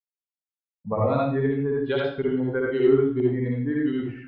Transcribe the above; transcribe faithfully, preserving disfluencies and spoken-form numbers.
Барган жеримде жаш фермерлерге өз бергенимди